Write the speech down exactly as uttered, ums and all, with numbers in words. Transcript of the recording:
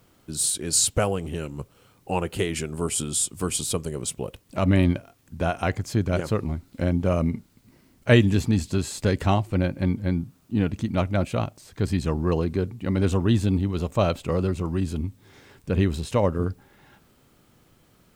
is is spelling him on occasion versus versus something of a split. I mean, that I could see that yeah. certainly. And um, Aiden just needs to stay confident and, and you know to keep knocking down shots because he's a really good. I mean, there's a reason he was a five star. There's a reason that he was a starter.